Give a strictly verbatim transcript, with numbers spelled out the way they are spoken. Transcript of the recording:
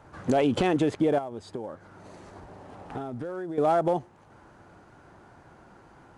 that you can't just get out of the store. Uh, very reliable.